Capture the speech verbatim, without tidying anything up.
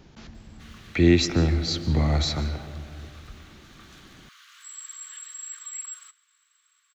Песни с басом.